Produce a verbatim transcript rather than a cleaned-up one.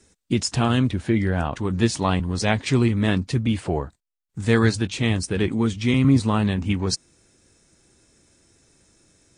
It's time to figure out what this line was actually meant to be for. There is the chance that it was Jamie's line and he was